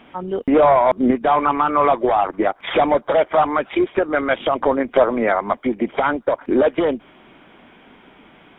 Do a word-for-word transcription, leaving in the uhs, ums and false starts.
Io mi dà una mano la guardia, siamo tre farmacisti e abbiamo messo anche un infermiere, ma più di tanto la gente